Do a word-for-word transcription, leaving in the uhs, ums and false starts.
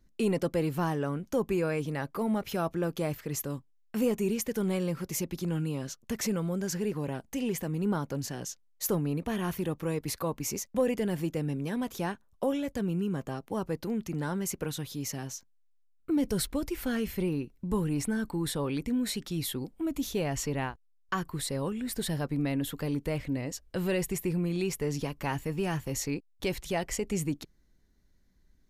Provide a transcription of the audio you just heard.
Είναι το περιβάλλον το οποίο έγινε ακόμα πιο απλό και εύχριστο. Διατηρήστε τον έλεγχο της επικοινωνίας, ταξινομώντας γρήγορα τη λίστα μηνυμάτων σας. Στο μίνι παράθυρο προεπισκόπησης μπορείτε να δείτε με μια ματιά όλα τα μηνύματα που απαιτούν την άμεση προσοχή σας. Με το Spotify Free μπορείς να ακούς όλη τη μουσική σου με τυχαία σειρά. Άκουσε όλους τους αγαπημένους σου καλλιτέχνες, βρες τις στιγμιλίστες για κάθε διάθεση και φτιάξε τις δικές